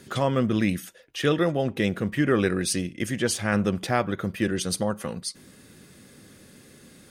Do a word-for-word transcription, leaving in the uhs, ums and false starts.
common belief, children won't gain computer literacy if you just hand them tablet computers and smartphones.